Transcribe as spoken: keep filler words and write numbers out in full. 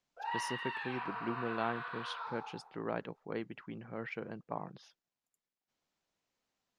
Specifically, the Bloomer Line purchased the right-of-way between Herscher and Barnes.